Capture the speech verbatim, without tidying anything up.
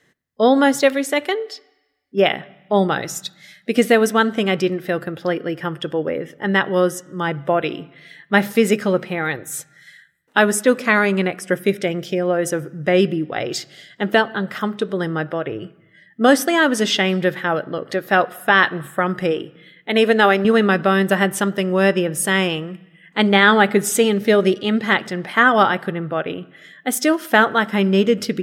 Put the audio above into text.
Almost every second? Yeah, almost. Because there was one thing I didn't feel completely comfortable with, and that was my body, my physical appearance. I was still carrying an extra fifteen kilos of baby weight and felt uncomfortable in my body. Mostly I was ashamed of how it looked. It felt fat and frumpy. And even though I knew in my bones I had something worthy of saying, and now I could see and feel the impact and power I could embody, I still felt like I needed to be